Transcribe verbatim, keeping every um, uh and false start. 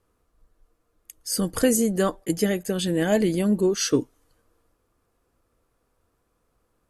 Son président et directeur général est Yongo Cho.